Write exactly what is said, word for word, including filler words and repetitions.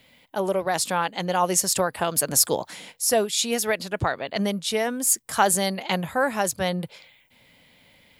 a little restaurant, and then all these historic homes and the school. So she has rented an apartment. And then Jim's cousin and her husband